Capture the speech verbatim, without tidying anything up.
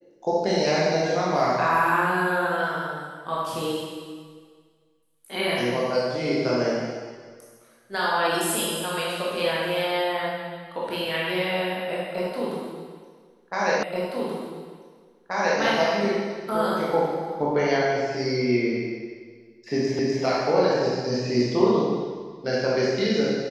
Copenhague, na Dinamarca. Ah, ok. É. Tem vontade de ir também. Não, aí sim, realmente Copenhague é. Copenhague é, é, é tudo. Cara, É tudo. cara, e Mas. sabe como que Ah, Co- Copenhague se, se, se destacou nesse, nesse estudo, nessa pesquisa?